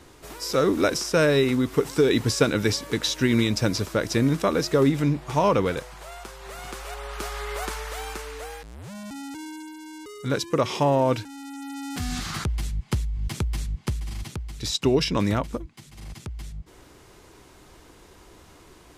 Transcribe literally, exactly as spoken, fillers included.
So let's say we put thirty percent of this extremely intense effect in. In fact, let's go even harder with it. Let's put a hard distortion on the output.